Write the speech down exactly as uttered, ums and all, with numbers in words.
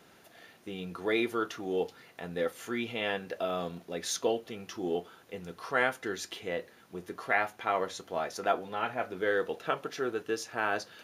the engraver tool and their freehand um, like sculpting tool in the crafter's kit with the craft power supply. So that will not have the variable temperature that this has,